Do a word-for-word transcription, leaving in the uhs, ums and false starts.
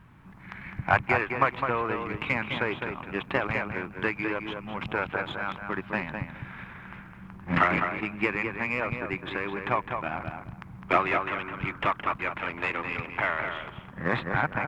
I'd get as much, though, that you can say to him. Just tell him to dig you up some more stuff. That sounds pretty thin. Right. He can get anything else that he can say we talked about. Well, the upcoming, you talked about the upcoming NATO meeting in Paris. Yes, I think